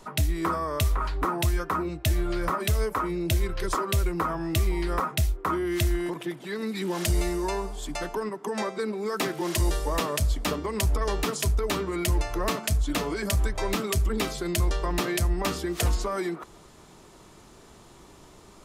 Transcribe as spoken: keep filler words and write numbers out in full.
Lo voy a cumplir, deja ya de fingir que solo eres mi amiga. Sí, porque ¿quién dijo amigo? Si te conozco más desnuda que con ropa. Si cuando no te hago caso te vuelves loca. Si lo dejaste con el otro y se nota. Me llamas si en casa y en